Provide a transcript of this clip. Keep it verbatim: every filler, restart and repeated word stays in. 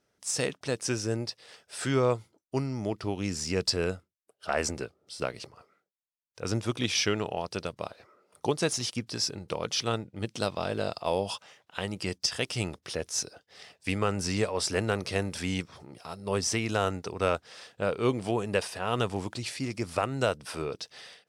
Zeltplätze sind für unmotorisierte Reisende, sage ich mal. Da sind wirklich schöne Orte dabei. Grundsätzlich gibt es in Deutschland mittlerweile auch einige Trekkingplätze, wie man sie aus Ländern kennt wie ja, Neuseeland oder ja, irgendwo in der Ferne, wo wirklich viel gewandert wird.